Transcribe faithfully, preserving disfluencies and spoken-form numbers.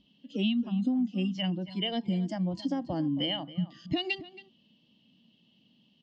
개인 방송 게이지랑도 비례가 되는지 한번 찾아보았는데요. 평균